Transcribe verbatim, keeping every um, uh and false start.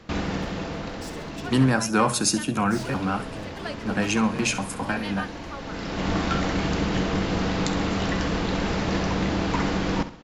Milmersdorf se situe dans l'Uckermark, une région riche en forêts et lacs.